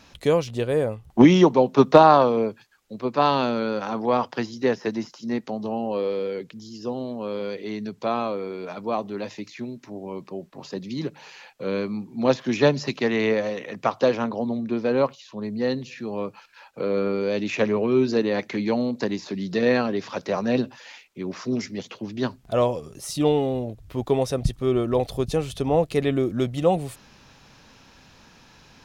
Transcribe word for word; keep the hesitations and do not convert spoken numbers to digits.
cœur, je dirais. Oui, on, on peut pas, euh, on peut pas euh, avoir présidé à sa destinée pendant euh, dix ans euh, et ne pas euh, avoir de l'affection pour pour pour cette ville. Euh, moi, ce que j'aime, c'est qu'elle est, elle, elle partage un grand nombre de valeurs qui sont les miennes. Sur, euh, elle est chaleureuse, elle est accueillante, elle est solidaire, elle est fraternelle. Et au fond, je m'y retrouve bien. Alors, si on peut commencer un petit peu l'entretien, justement, quel est le, le bilan que vous faites ?